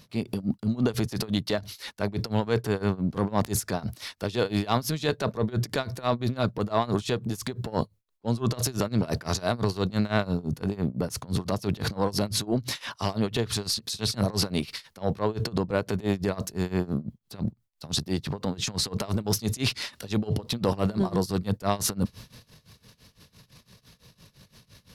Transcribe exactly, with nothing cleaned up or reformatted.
imunodeficit toho dítě, tak by to mohlo být problematické. Takže já myslím, že ta probiotika, která by měla podávat určitě vždycky po konzultaci s daným lékařem, rozhodně ne tedy bez konzultace u těch novorozenců, a hlavně u těch předčasně narozených. Tam opravdu je to dobré tedy dělat třeba samozřejmě ty děti potom většinou jsou v nemocnicích, takže budou pod tím dohledem a rozhodně ta se ne...